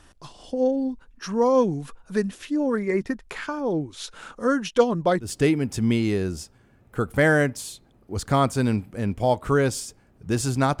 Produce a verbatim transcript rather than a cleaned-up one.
A whole drove of infuriated cows, urged on by... The statement to me is, Kirk Ferentz, Wisconsin, and, and Paul Chryst, this is not the